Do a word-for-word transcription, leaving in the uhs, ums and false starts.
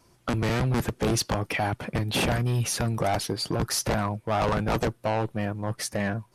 A man with a baseball cap and shiny sunglasses looks down while another bald man looks down.